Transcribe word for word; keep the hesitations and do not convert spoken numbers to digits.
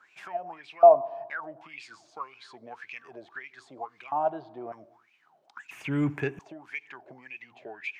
family as well. And every piece is so significant. It is great to see what God is doing through through Victor Community Church